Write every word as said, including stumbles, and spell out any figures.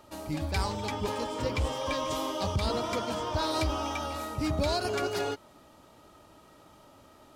He found a crooked sixpence upon a crooked stone. He bought a crooked